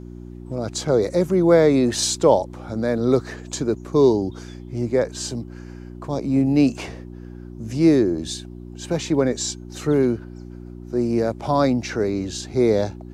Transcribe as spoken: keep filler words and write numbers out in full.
Well, I tell you, everywhere you stop and then look to the pool, you get some quite unique views, especially when it's through the uh, pine trees here